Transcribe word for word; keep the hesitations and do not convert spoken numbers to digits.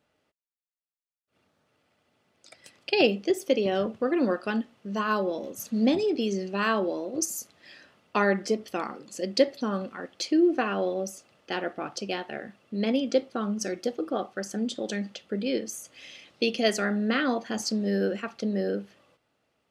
Okay, this video we're going to work on vowels. Many of these vowels are diphthongs. A diphthong are two vowels that are brought together. Many diphthongs are difficult for some children to produce because our mouth has to move, have to move